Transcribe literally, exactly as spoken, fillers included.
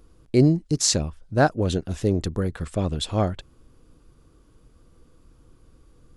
In itself, that wasn't a thing to break her father's heart.